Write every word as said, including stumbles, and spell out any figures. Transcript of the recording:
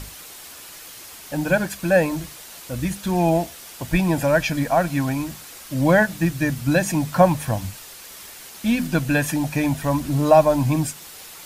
And the Rebbe explained that these two opinions are actually arguing where did the blessing come from. If the blessing came from Lavan himself,